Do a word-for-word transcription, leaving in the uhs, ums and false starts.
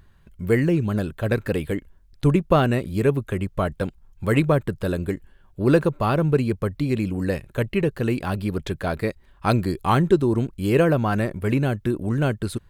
வெள்ளை மணல் கடற்கரைகள், துடிப்பான இரவு கழிப்பாட்டம், வழிபாட்டுத் தலங்கள், உலக பாரம்பரிய பட்டியலில் உள்ள கட்டிடக்கலை ஆகியவற்றுக்காக அங்கு ஆண்டுதோறும் ஏராளமான வெளிநாட்டு, உள்நாட்டு